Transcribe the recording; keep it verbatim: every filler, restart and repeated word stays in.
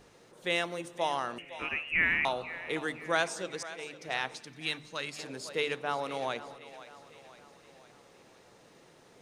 family farm, a regressive estate tax to be in place in the state of Illinois.